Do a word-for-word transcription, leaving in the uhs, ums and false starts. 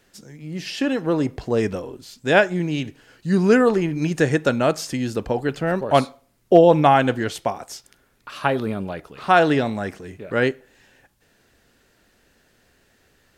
You shouldn't really play those. That you need, you literally need to hit the nuts, to use the poker term, on all nine of your spots. Highly unlikely. Highly unlikely, yeah. Right?